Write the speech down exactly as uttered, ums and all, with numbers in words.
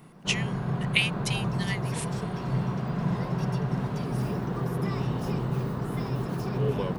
June eighteen ninety-four. Hold up.